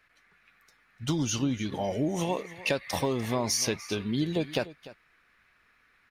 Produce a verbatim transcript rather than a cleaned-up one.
douze rue du Grand Rouvre, quatre-vingt-sept mille Caen